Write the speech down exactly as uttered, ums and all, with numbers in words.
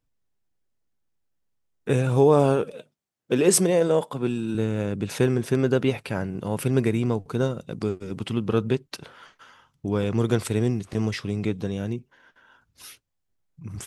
آه، هو الاسم ليه علاقة بال... بالفيلم. الفيلم ده بيحكي عن، هو فيلم جريمة وكده، ب- بطولة براد بيت ومورجان فريمن، اتنين مشهورين جدا يعني.